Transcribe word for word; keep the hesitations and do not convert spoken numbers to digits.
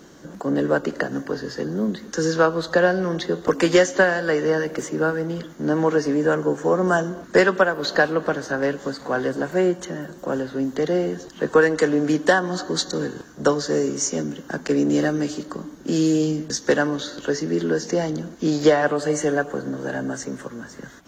Con el Vaticano pues es el nuncio. Entonces va a buscar al nuncio porque ya está la idea de que sí va a venir. No hemos recibido algo formal, pero para buscarlo, para saber pues cuál es la fecha, cuál es su interés. Recuerden que lo invitamos justo el doce de diciembre a que viniera a México y esperamos recibirlo este año y ya Rosa Isela pues nos dará más información.